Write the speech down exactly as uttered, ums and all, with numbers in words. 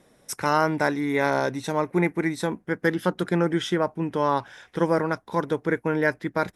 scandali, eh, diciamo alcuni pure diciamo, per, per il fatto che non riusciva appunto a trovare un accordo pure con gli altri partiti